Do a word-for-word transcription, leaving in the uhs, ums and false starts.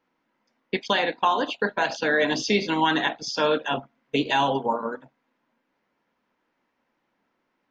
He played a college professor in a season one episode of The L Word.